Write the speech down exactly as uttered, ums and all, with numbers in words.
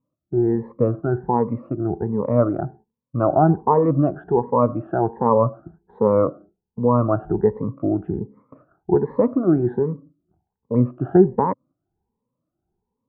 is there's no five G signal in your area. Now, I'm, I live next to a five G cell tower, so why am I still getting four G? Well, the second reason is to say back